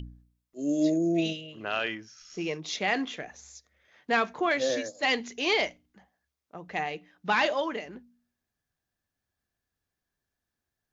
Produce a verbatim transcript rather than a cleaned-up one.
Ooh, to be nice. the Enchantress. Now, of course, yeah. she's sent in, okay, by Odin